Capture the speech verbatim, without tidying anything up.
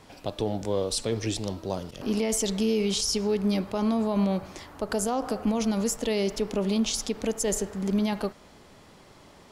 потом в своем жизненном плане. Илья Сергеевич сегодня по-новому показал, как можно выстроить управленческий процесс. Это для меня как